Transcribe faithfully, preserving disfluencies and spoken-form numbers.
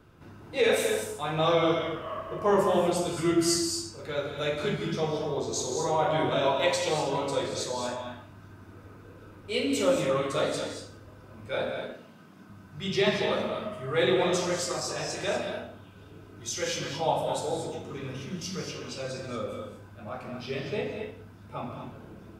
If I know the piriformis, the groups, okay, they could be trouble causes. So what do I do? They are external rotators. So I internally rotate, okay? Be gentle. If you really want to stretch that sciatica, you stretch the calf muscles, but you're putting a huge stretch on the sciatic nerve. And I can gently pump, pump.